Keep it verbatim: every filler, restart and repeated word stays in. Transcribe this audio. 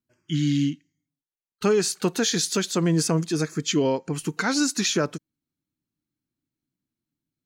I to jest, to też jest coś, co mnie niesamowicie zachwyciło. Po prostu każdy z tych światów